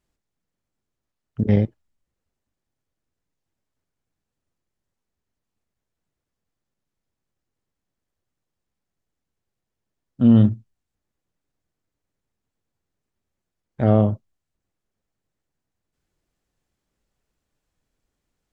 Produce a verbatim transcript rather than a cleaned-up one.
네. امم. اه.